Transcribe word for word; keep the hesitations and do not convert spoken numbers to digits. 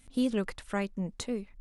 He looked frightened too.